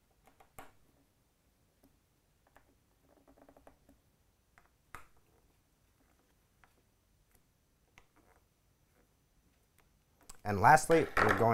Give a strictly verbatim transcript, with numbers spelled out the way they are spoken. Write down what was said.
And lastly, we're going